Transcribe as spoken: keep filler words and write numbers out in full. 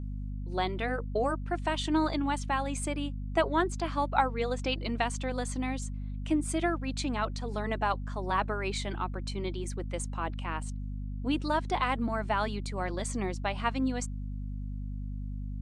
lender, or professional in West Valley City that wants to help our real estate investor listeners, consider reaching out to learn about collaboration opportunities with this podcast. We'd love to add more value to our listeners by having you